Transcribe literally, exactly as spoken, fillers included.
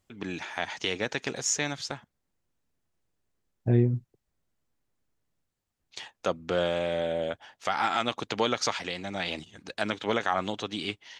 باحتياجاتك الأساسية نفسها. ايوه. طب آه، فانا كنت بقول لك صح، لان انا يعني انا كنت بقول لك على النقطه دي ايه،